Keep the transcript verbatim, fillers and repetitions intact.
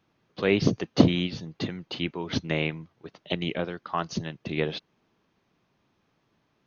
Place the T's in Tim Tebow's name with any other consonant to get a